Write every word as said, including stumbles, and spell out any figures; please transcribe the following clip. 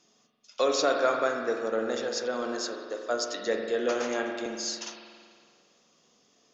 also accompanied the coronation ceremonies of the first Jagiellonian kings.